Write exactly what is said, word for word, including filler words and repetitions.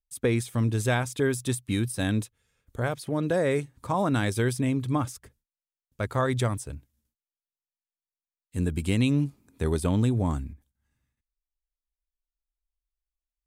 space from disasters, disputes, and, perhaps one day, colonizers named Musk, by Kari Johnson. In the beginning, there was only one.